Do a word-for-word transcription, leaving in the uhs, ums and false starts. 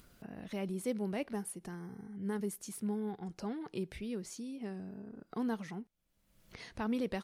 euh, réaliser Bombec, ben, c'est un investissement en temps et puis aussi euh, en argent. Parmi les personnes